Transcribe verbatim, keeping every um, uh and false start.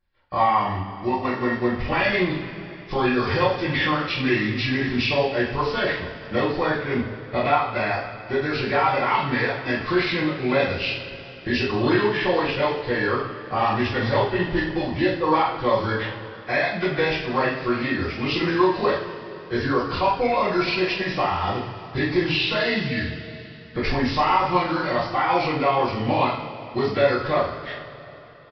Um, when, when, when planning for your health insurance needs, you need to consult a professional. No question about that. There's a guy that I've met named Christian Levis. He's at Real Choice Healthcare. Um, he's been helping people get the right coverage at the best rate for years. Listen to me real quick. If you're a couple under sixty-five, he can save you between five hundred dollars and one thousand dollars a month with better coverage.